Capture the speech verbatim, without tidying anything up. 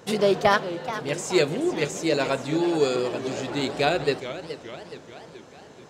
Judaïka. Merci à vous, merci à la radio, euh, Radio Judaïka d'être là.